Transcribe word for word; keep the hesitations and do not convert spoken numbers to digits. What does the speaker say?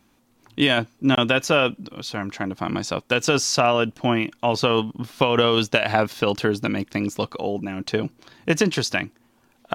Yeah, no, that's a, sorry, I'm trying to find myself. That's a solid point. Also, photos that have filters that make things look old now, too. It's interesting.